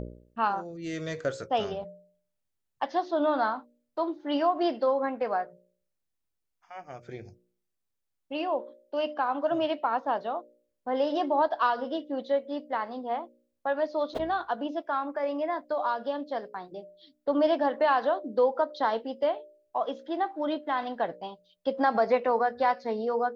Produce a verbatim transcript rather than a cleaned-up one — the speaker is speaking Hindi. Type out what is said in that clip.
हाँ, तो ये मैं कर सकता सही हूँ। है। अच्छा सुनो ना, तुम फ्री हो भी दो घंटे बाद? हाँ हाँ, फ्री हूँ। फ्री हो तो एक काम करो, हाँ। मेरे पास आ जाओ। भले ही ये बहुत आगे की फ्यूचर की प्लानिंग है, पर मैं सोच रही हूँ ना अभी से काम करेंगे ना तो आगे हम चल पाएंगे। तुम मेरे घर पे आ जाओ, दो कप चाय पीते हैं और इसकी ना पूरी प्लानिंग करते हैं। कितना बजट होगा, क्या चाहिए होगा,